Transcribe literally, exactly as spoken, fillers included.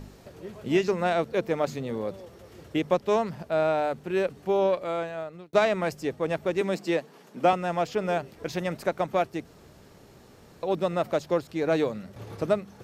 Ездил на этой машине. Вот. И потом э, при, по э, нуждаемости, по необходимости данная машина решением ЦК Компартии отдана в Качкорский район. Тогда